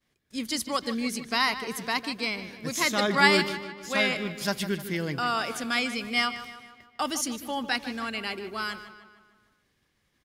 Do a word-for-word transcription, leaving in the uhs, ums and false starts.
You've just brought the music back. It's back again. We've had the break. So good. Such a good feeling. Oh, it's amazing. Now, obviously, you formed back in nineteen eighty-one.